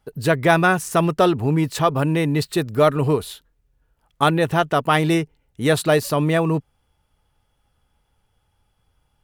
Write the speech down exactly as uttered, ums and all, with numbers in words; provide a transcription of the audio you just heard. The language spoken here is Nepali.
जग्गामा समतल भूमि छ भन्ने निश्चित गर्नुहोस्, अन्यथा तपाईँले यसलाई सम्म्याउनु